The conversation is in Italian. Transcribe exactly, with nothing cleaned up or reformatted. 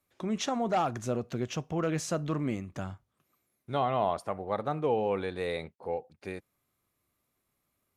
Cominciamo da Axaroth, che c'ho paura che si addormenta. No, no, stavo guardando l'elenco. Te-